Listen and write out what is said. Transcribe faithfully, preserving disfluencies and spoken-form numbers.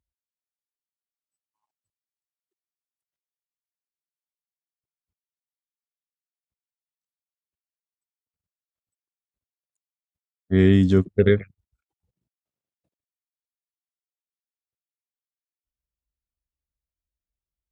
Y yo creo,